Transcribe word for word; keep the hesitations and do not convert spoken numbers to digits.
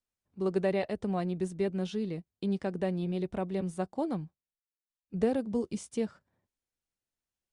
Благодаря этому они безбедно жили и никогда не имели проблем с законом? Дерек был из тех,